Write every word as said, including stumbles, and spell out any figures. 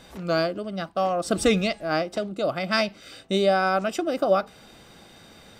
Đấy, lúc mà nhạc to sầm sình ấy, đấy, trông kiểu hay hay. Thì uh, nói chung là cái khẩu